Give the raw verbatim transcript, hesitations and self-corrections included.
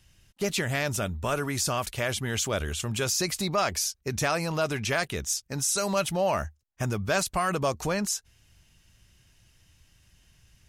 Get your hands on buttery soft cashmere sweaters from just sixty bucks, Italian leather jackets, and so much more. And the best part about Quince?